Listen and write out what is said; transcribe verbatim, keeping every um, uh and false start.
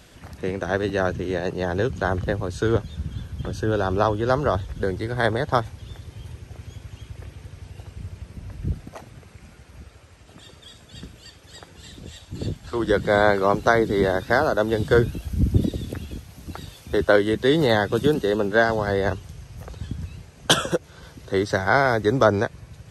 Hiện tại bây giờ thì nhà nước làm theo hồi xưa. Hồi xưa làm lâu dữ lắm rồi, đường chỉ có hai mét thôi. Khu vực Gò Om Tây thì khá là đông dân cư. Thì từ vị trí nhà của chú anh chị mình ra ngoài thị xã Vĩnh Bình á,